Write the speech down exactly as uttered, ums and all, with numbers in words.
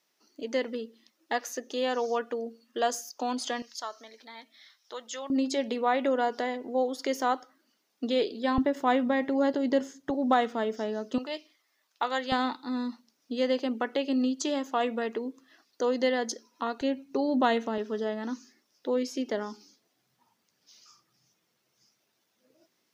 इधर भी x square over two plus constant साथ में लिखना है। तो जो नीचे डिवाइड हो रहा है वो उसके साथ, ये यहाँ पे फाइव बाई टू है तो इधर टू बाई फाइव आएगा, क्योंकि अगर यहाँ ये देखें बट्टे के नीचे है फाइव बाई टू तो इधर आके टू बाई फाइव हो जाएगा ना। तो इसी तरह